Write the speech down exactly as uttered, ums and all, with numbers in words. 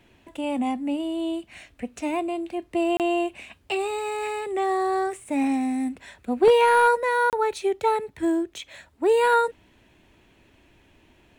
Looking at me, pretending to be innocent, but we all know what you done, Pooch. We all